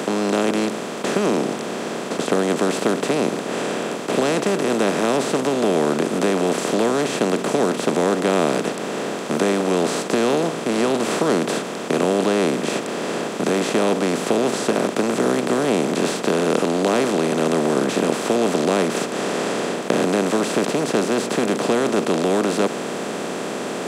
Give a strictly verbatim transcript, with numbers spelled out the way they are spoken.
one ninety-two, starting at verse thirteen. Planted in the house of the Lord, they will flourish in the courts of our God. They will still yield fruit in old age. They shall be full of sap and very green, just uh, lively, in other words, you know, full of life. And then verse fifteen says this, to declare that the Lord is up